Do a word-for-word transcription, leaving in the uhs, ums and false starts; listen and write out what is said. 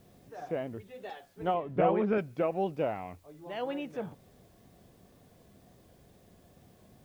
Sanders. We did that. Switch no, it. that was a double down. Oh, now we need some...